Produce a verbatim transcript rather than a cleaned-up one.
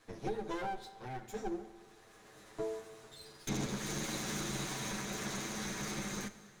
And here goes our two.